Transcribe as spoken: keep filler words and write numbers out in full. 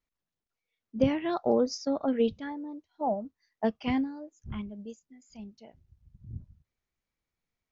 There are also a retirement home, a canals and a business centre.